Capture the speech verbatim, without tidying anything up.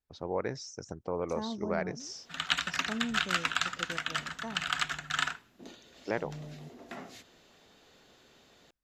los sabores, está en todos Ah, los bueno, lugares. eso también te, te quería preguntar. Claro. Eh,